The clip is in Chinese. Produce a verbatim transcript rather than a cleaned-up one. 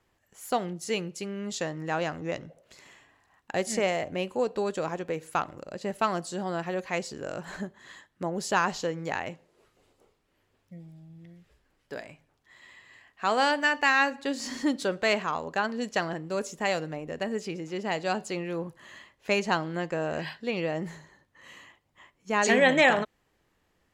送进精神疗养院，而且没过多久他就被放了，而且放了之后呢，他就开始了谋杀生涯。嗯，对。好了，那大家就是准备好，我刚刚就是讲了很多其他有的没的，但是其实接下来就要进入非常那个令人压力很大成人内容